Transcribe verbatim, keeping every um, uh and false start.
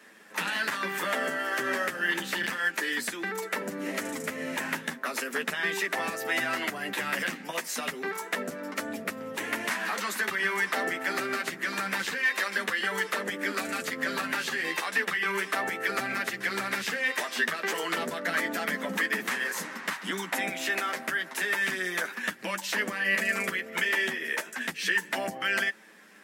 I love her in she birthday suit. Cause every time she pass me on wine, can't help but salute. I just the way you with a wiggle and a jiggle and a shake, and the way you with a wiggle and a jiggle and a shake, and the way you with a wiggle and a jiggle and a shake. What she got round the back of it and make up with the face. You think she not pretty, but she whining with me. She bubbling.